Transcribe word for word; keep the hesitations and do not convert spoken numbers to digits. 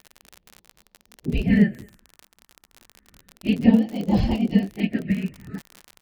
because it does, it does, it does take a big